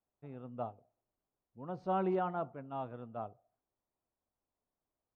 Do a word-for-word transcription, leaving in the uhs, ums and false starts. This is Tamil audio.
இருந்தால், குணசாலியான பெண்ணாக இருந்தால்